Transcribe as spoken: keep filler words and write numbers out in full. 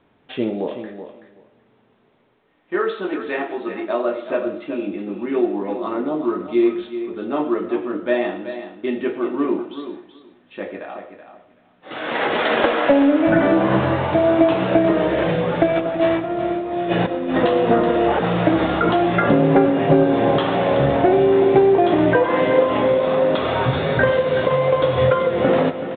look. Here are some examples of the L S seventeen in the real world on a number of gigs with a number of different bands in different rooms. Check it out. Check it out.